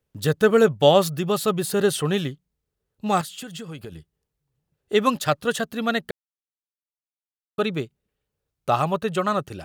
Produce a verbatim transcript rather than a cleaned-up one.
ଯେତେବେଳେ ବସ୍ ଦିବସ ବିଷୟରେ ଶୁଣିଲି, ମୁଁ ଆଶ୍ଚର୍ଯ୍ୟ ହୋଇଗଲି, ଏବଂ ଛାତ୍ରଛାତ୍ରୀମାନେ କରିବେ ତାହା ମୋତେ ଜଣା ନଥିଲା।